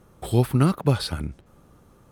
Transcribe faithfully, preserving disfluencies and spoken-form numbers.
خوفناک باسان ۔